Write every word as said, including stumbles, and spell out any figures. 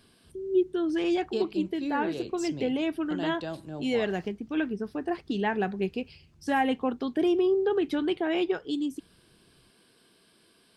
Y entonces ella como que intentaba irse con el teléfono, nada, y de verdad que el tipo lo que hizo fue trasquilarla, porque es que, o sea, le cortó tremendo mechón de cabello y ni siquiera